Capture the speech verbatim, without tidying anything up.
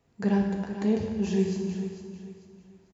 гранд отель жизнь